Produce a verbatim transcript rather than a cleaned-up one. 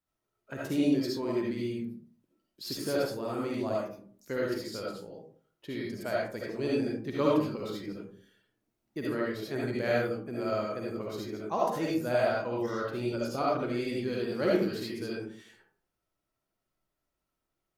a team is going to be successful, and I mean like very successful, to the fact they can win, to go to the postseason in the regular season and be bad in the, in the postseason. I'll take that over a team that's not going to be any good in the regular season,